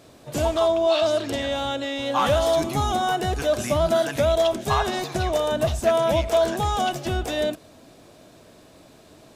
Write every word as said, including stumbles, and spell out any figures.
تنور ليالي يوم مالك اصل الكرم فيك والاحسان وطلع الجبين